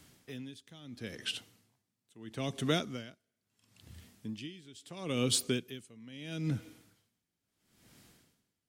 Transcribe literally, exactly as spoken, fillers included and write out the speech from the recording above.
in this context. So we talked about that. And Jesus taught us that if a man